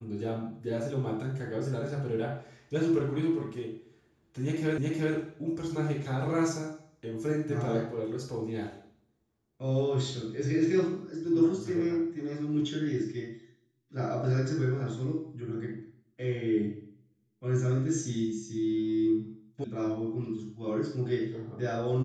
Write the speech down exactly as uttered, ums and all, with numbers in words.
cuando ya, ya se lo matan cagados de la risa, pero era, era súper curioso porque tenía que, haber, tenía que haber un personaje de cada raza enfrente para Ajá. poderlo spawnear. Oh, shit. Es que, es que este Dofus Súper tiene, bacán. tiene eso muy chévere y es que, o sea, a pesar de que se puede pasar solo, yo creo que, eh, honestamente, sí, sí, el trabajo con otros jugadores, como que te Ajá. da